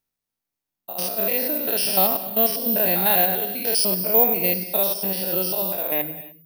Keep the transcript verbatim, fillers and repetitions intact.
Opereren d'això no contaré ara tot i que són prou evidents per als coneixedors del terreny.